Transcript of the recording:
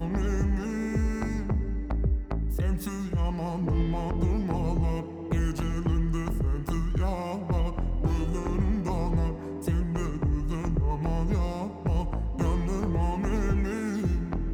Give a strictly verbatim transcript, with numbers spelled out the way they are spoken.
Sensiz yaman durma durmalar, gecelerinde sensiz yağlar, gözlerim dağlar, sen de gözün aman yapma, gönlüm amin.